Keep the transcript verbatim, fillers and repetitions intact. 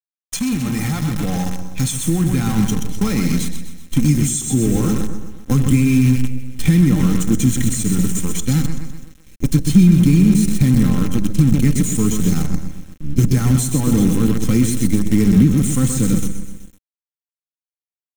team, when they have the ball, has four downs or plays to either score or gain ten yards, which is considered a first down. If the team gains ten yards or the team gets a first down, the downs start over, the plays to get, to get a new, fresh set of